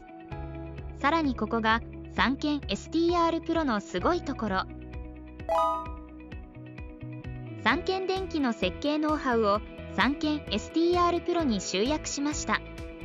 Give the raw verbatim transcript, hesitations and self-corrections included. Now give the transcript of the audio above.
さらにここが三剣 エスティーアール プロのすごいところ。三剣電機の設計ノウハウを三剣 エスティーアール プロに集約しました。